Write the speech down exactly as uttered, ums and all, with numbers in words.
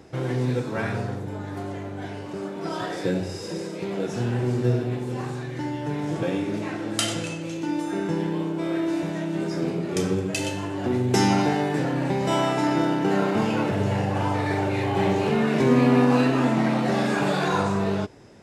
To the ground, just doesn't fade. So good.